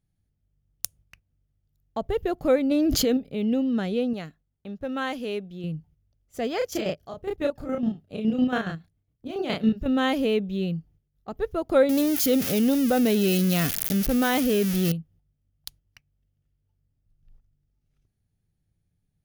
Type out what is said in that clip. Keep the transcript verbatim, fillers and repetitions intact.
Ɔpepe kor ne nkyɛm enum ma yenya mpem ahaebien. Sɛ yɛkyɛ ɔpepe kor mu enum a, yenya mpem ahaebien. Ɔpepe kor ne nkyɛm enum ba ma yenya mpem ahaebien.